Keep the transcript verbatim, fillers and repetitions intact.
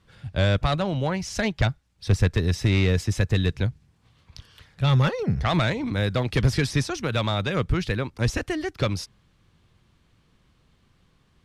euh, pendant au moins cinq ans, ce, ces, ces, ces satellites-là. Quand même! Quand même. Donc, parce que c'est ça, je me demandais un peu. J'étais là, un satellite comme ça.